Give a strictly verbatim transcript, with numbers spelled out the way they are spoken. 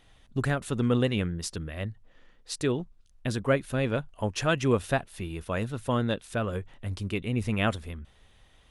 Look out for the millennium, Mister Man. Still, as a great favour, I'll charge you a fat fee if I ever find that fellow and can get anything out of him.